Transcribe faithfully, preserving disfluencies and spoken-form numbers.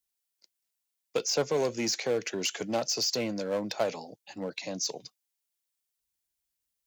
But several of these characters could not sustain their own title and were cancelled.